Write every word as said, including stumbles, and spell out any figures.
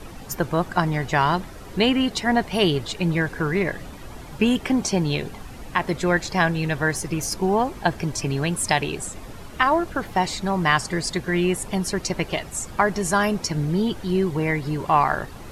Is the book on your job? Maybe turn a page in your career. Be continued at the Georgetown University School of Continuing Studies. Our professional master's degrees and certificates are designed to meet you where you are